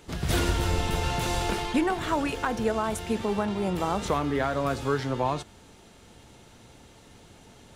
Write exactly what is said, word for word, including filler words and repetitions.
You know how we idealize people when we're in love? So I'm the idolized version of Oz?